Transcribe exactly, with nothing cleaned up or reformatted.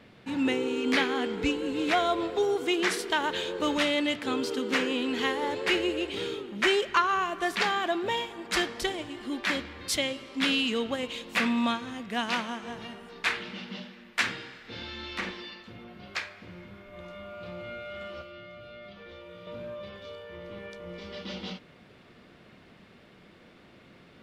You may not be a movie star, but when it comes to being happy, we are. There's not a man today who could take me away from my God.